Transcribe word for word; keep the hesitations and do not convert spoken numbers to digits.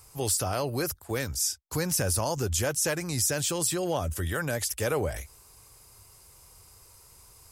style with Quince. Quince has all the jet-setting essentials you'll want for your next getaway.